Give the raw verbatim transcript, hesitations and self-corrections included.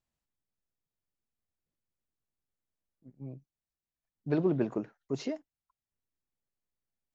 हम्म, बिल्कुल बिल्कुल, पूछिए।